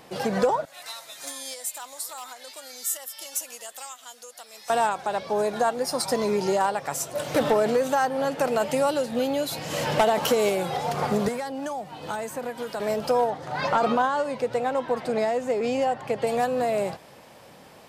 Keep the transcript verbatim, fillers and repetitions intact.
Y estamos trabajando con UNICEF, quien seguirá trabajando también para, para poder darle sostenibilidad a la casa. Que poderles dar una alternativa a los niños para que digan no a ese reclutamiento armado y que tengan oportunidades de vida, que tengan... Eh,